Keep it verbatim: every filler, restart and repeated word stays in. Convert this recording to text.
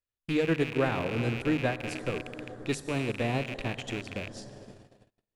He uttered a growl and then threw back his coat, displaying a badge attached to his vest.